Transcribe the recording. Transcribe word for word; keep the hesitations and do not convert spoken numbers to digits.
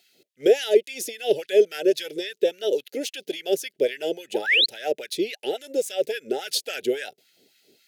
મેં આઈ.ટી.સી.ના હોટેલ મેનેજરને તેમના ઉત્કૃષ્ટ ત્રિમાસિક પરિણામો જાહેર થયા પછી આનંદ સાથે નાચતા જોયા.